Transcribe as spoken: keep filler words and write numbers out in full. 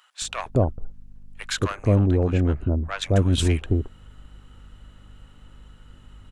Stop! Stop! exclaimed the old Englishman, rising to his feet.